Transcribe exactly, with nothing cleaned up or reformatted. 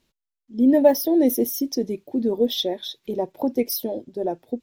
L'innovation nécessite des coûts de recherche et la protection de la propriété.